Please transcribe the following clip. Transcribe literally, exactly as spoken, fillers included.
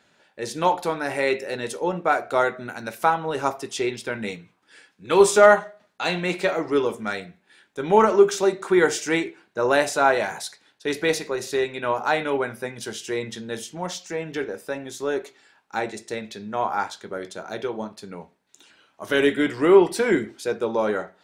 is knocked on the head in his own back garden and the family have to change their name. No sir, I make it a rule of mine. The more it looks like Queer Street, the less I ask. So he's basically saying, you know, I know when things are strange, and there's more stranger that things look, I just tend to not ask about it. I don't want to know. A very good rule too, said the lawyer.